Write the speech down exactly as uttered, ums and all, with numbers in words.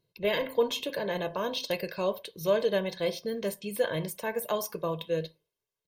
Wer ein Grundstück an einer Bahnstrecke kauft, sollte damit rechnen, dass diese eines Tages ausgebaut wird.